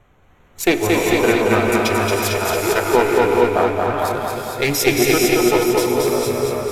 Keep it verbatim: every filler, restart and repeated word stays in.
Seguono tre romanzi generazionali raccolti da Paulus e in seguito si